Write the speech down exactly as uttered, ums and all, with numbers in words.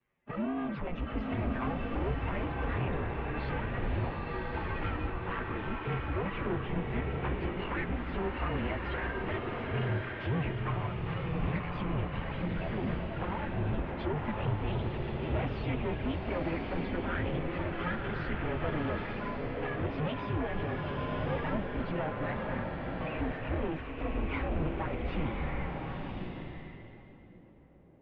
twenty percent off all price tires. Fabric is natural consist of department store polyester that smooths ginger cloth. Neptune is smooth, bond meets Josephine base. Less sugar wheat yogurt from Chobani, half the sugar of other yogurt. Which makes you wonder, what else could you have less of? Because Case doesn't come with that too.